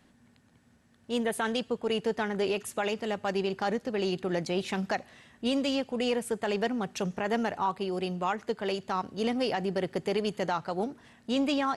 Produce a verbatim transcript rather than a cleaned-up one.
இந்த சந்திப்பு குறித்து தனது எக்ஸ் வலைதள பதிவில் கருத்து வெளியிட்டுள்ள ஜெய்சங்கர், இந்திய குடியரசுத் தலைவர் மற்றும் பிரதமர் ஆகியோரின் வாழ்த்துக்களை தாம் இலங்கை அதிபருக்கு தெரிவித்ததாகவும், இந்தியா